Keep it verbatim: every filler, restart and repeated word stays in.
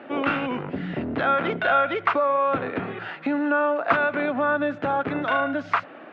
Mm, dirty, dirty boy. You know everyone is talking on the